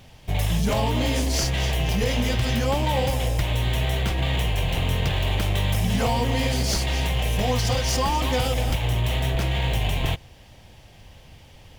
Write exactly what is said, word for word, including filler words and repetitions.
Jag minns gänget och jag. Jag minns Forsyth-sagan.